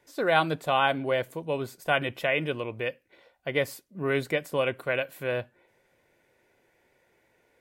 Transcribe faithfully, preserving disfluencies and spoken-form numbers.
It's around the time where football was starting to change a little bit. I guess Roos gets a lot of credit for